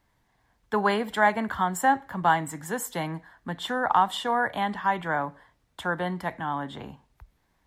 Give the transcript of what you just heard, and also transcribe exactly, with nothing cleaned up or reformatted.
The Wave Dragon concept combines existing, mature offshore and hydro turbine technology.